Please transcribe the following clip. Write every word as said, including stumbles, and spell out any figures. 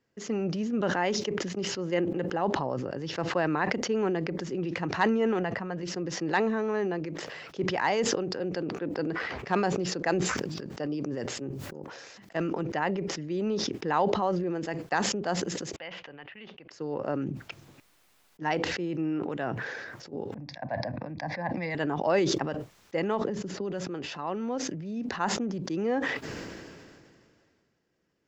in diesem Bereich gibt es nicht so sehr eine Blaupause. Also ich war vorher Marketing und da gibt es irgendwie Kampagnen und da kann man sich so ein bisschen langhangeln, dann gibt es K P Is und, und dann, dann kann man es nicht so ganz daneben setzen. So. Ähm, und da gibt es wenig Blaupause, wie man sagt, das und das ist das Beste. Natürlich gibt es so ähm, Leitfäden oder so, und, aber da, und dafür hatten wir ja dann auch euch. Aber dennoch ist es so, dass man schauen muss, wie passen die Dinge